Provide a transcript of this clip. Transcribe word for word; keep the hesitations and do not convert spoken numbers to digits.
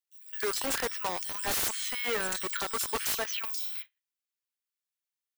Euh, concrètement, on a lancé euh, les travaux de reformation